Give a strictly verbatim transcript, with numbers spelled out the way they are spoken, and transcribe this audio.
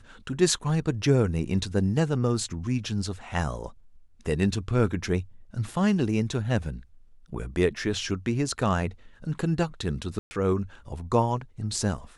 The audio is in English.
to describe a journey into the nethermost regions of hell, then into purgatory, and finally into heaven, where Beatrice should be his guide and conduct him to the throne of God himself.